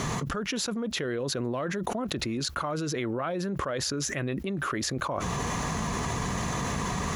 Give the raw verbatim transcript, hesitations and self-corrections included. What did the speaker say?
The purchase of materials in larger quantities causes a rise in prices and an increase in cost.